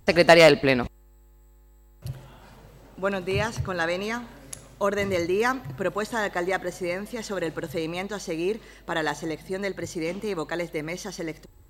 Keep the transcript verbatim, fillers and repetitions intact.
Secretaria del Pleno. Buenos días, con la venia. Orden del día. Propuesta de Alcaldía-Presidencia sobre el procedimiento a seguir para la selección del presidente y vocales de mesas electorales.